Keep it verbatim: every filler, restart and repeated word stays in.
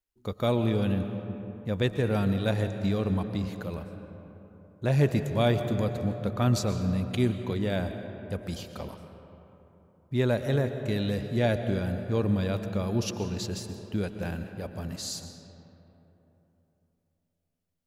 Jukka Kallioinen ja veteraani lähetti Jorma Pihkala. Lähetit vaihtuvat, mutta kansallinen kirkko jää ja Pihkala. Vielä eläkkeelle jäätyään Jorma jatkaa uskollisesti työtään Japanissa.